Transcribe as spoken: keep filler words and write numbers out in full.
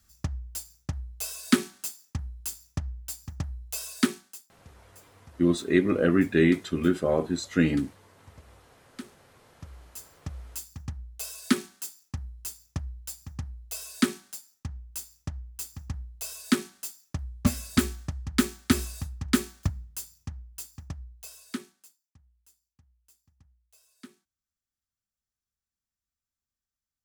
He was able every day to live out his dream.